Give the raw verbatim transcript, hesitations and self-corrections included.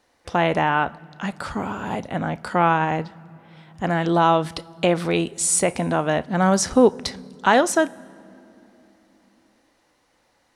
played out, I cried and I cried and I loved every second of it and I was hooked. I also